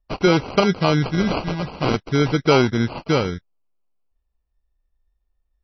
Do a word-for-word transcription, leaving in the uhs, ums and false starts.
So sometimes this is referred to as a go-go stroke.